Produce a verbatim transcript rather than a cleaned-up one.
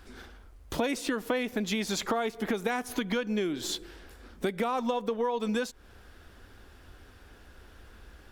Place your faith in Jesus Christ, because that's the good news. That God loved the world in this